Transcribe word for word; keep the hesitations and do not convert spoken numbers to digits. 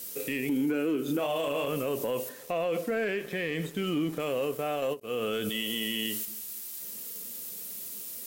King, there's none above our great James Duke of Albany.